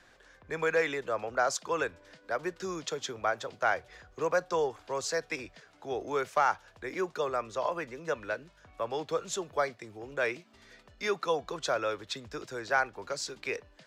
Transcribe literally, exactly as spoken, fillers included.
Nên mới đây, Liên đoàn bóng đá Scotland đã viết thư cho trưởng ban trọng tài Roberto Rossetti của UEFA để yêu cầu làm rõ về những nhầm lẫn và mâu thuẫn xung quanh tình huống đấy, yêu cầu câu trả lời về trình tự thời gian của các sự kiện